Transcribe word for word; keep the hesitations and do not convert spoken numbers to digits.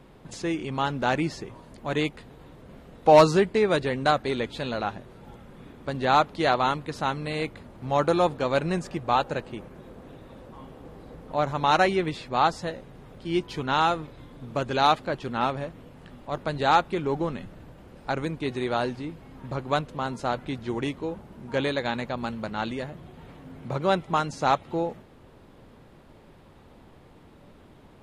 से, ईमानदारी से और एक पॉजिटिव एजेंडा पे इलेक्शन लड़ा है। पंजाब की आवाम के सामने एक मॉडल ऑफ गवर्नेंस की बात रखी और हमारा ये विश्वास है कि ये चुनाव बदलाव का चुनाव है और पंजाब के लोगों ने अरविंद केजरीवाल जी, भगवंत मान साहब की जोड़ी को गले लगाने का मन बना लिया है। भगवंत मान साहब को